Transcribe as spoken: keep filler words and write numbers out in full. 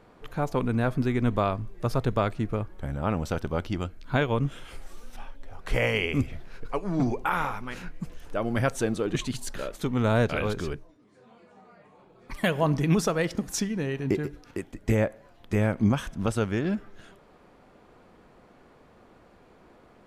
Podcaster und eine Nervensäge in eine Bar. Was sagt der Barkeeper? Keine Ahnung, was sagt der Barkeeper? Hi Ron. Fuck, okay. uh, ah, mein... Da, wo mein Herz sein sollte, sticht's gerade. Tut mir leid. Alles gut. Herr Ron, den muss aber echt noch ziehen, ey, den Typ. Äh, der, der macht, was er will.